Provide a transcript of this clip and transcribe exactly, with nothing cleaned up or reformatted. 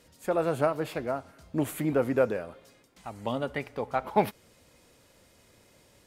se ela já já vai chegar no fim da vida dela. A banda tem que tocar com